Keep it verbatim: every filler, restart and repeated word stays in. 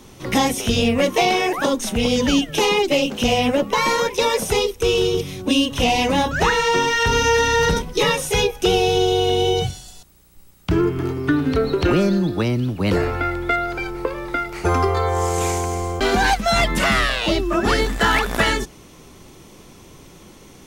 'Cause here or there, folks really care. They care about your safety. We care about your safety. Win, win, winner. One more time! With our friends.